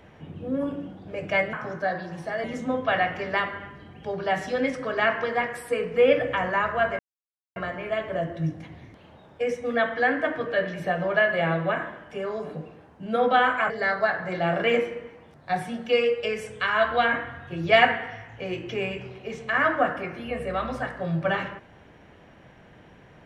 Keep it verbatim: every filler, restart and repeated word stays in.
un mecanismo de potabilizar el mismo para que la población escolar pueda acceder al agua de manera gratuita. Es una planta potabilizadora de agua que, ojo, no va al agua de la red, así que es agua que ya, eh, que es agua que, fíjense, vamos a comprar.